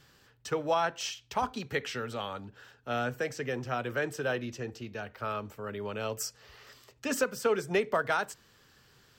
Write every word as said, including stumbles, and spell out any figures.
to watch talkie pictures on. Uh, thanks again, Todd. Events at I D ten T dot com for anyone else. This episode is Nate Bargatze.